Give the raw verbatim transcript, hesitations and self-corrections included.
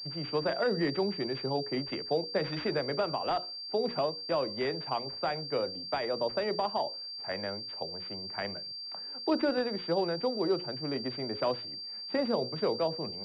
预计说在二月中旬的时候可以解封，但是现在没办法了，封城要延长三个礼拜，要到三月八号才能重新开门。不过就在这个时候呢，中国又传出了一个新的消息。先前我不是有告诉您，